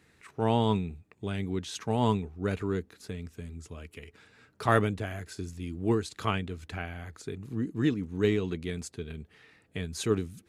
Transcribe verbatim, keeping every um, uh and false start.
strong language, strong rhetoric, saying things like a carbon tax is the worst kind of tax, and re- really railed against it and and sort of